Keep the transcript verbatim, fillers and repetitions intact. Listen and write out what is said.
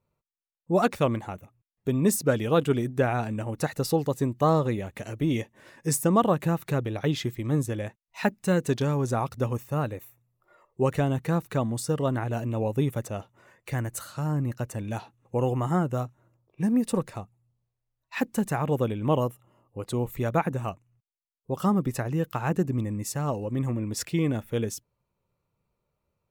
وأكثر من هذا، بالنسبة لرجل ادعى أنه تحت سلطة طاغية كأبيه، استمر كافكا بالعيش في منزله حتى تجاوز عقده الثالث، وكان كافكا مصراً على أن وظيفته كانت خانقة له، ورغم هذا لم يتركها حتى تعرض للمرض وتوفي بعدها. وقام بتعليق عدد من النساء ومنهم المسكينة فيليس